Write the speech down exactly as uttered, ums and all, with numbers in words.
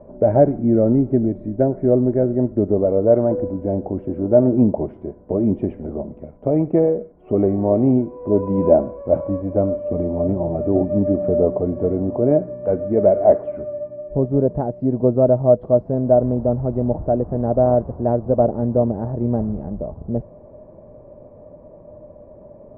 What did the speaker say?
به هر ایرانی که میرسیدم خیال میکردم دو دو برادر من که تو جنگ کشته شدن و این کشته، با این چشم نگاه میکرد. تا اینکه سلیمانی رو دیدم، وقتی دیدم سلیمانی آمده و اینجور فداکاری داره میکنه، قضیه برعکس شد. حضور تأثیرگذار حاج قاسم در میدانهای مختلف نبرد لرزه بر اندام اهریمن میانداخت.